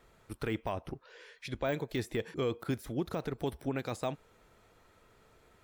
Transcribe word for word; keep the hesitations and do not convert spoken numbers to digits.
trei patru. Și după aia încă o chestie, câți woodcutter pot pune ca să am